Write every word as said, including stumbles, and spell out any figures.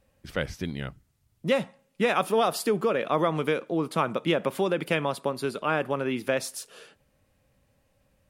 vest, didn't you? Yeah. Yeah, I've, well, I've still got it. I run with it all the time. But yeah, before they became our sponsors, I had one of these vests.